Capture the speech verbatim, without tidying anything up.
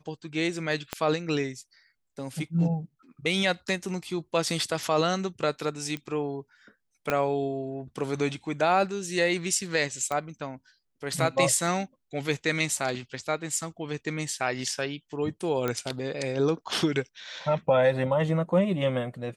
português, o médico fala inglês. Então, fico Uhum. bem atento no que o paciente está falando para traduzir para o para o provedor de cuidados e aí vice-versa, sabe? Então, prestar Nossa, atenção, converter mensagem, prestar atenção, converter mensagem. Isso aí por oito horas, sabe? É, é loucura. rapaz, imagina a correria mesmo que deve